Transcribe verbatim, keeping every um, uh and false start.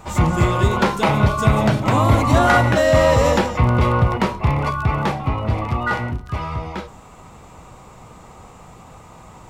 Sourire est un temps endiablé.